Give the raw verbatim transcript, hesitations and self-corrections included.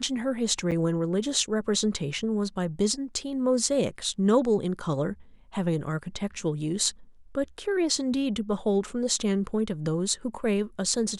in her history when religious representation was by Byzantine mosaics, noble in color, having an architectural use, but curious indeed to behold from the standpoint of those who crave a sensitive